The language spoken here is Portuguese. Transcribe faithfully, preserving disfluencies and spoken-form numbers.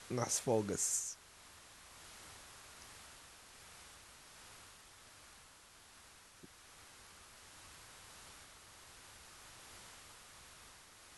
nas folgas.